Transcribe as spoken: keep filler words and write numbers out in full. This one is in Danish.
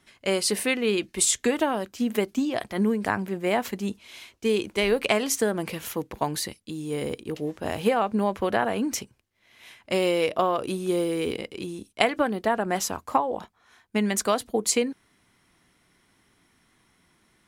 øh, selvfølgelig beskytter de værdier, der nu engang vil være, fordi det, det er jo ikke alle steder, man kan få bronze i øh, Europa. Heroppe nordpå, der er der ingenting. Øh, og i, øh, i Alperne, der er der masser af kobber, men man skal også bruge tin.